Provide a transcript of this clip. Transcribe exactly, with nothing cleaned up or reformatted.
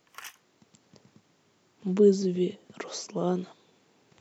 вызови руслана